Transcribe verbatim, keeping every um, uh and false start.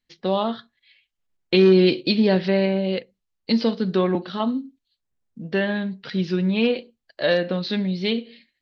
histoire et il y avait une sorte d'hologramme d'un prisonnier euh, dans ce musée